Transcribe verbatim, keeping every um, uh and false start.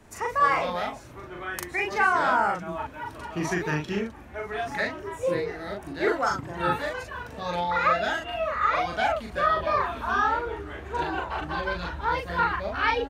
High five! Great job! Can you say thank you? Okay. You're welcome. Perfect. Pull it all the way back. All the way back. Keep that elbow. And lower the front of the bow.